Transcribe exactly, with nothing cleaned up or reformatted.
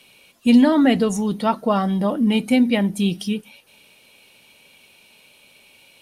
Il nome è dovuto a quando, nei tempi antichi